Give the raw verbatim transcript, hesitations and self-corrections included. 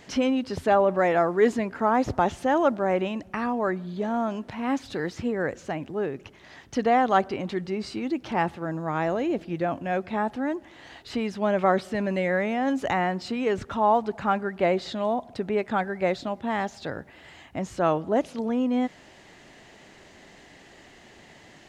continue to celebrate our risen Christ by celebrating our young pastors here at Saint Luke. Today I'd like to introduce you to Catherine Riley. If you don't know Catherine, she's one of our seminarians, and she is called to congregational to be a congregational pastor. And so let's lean in.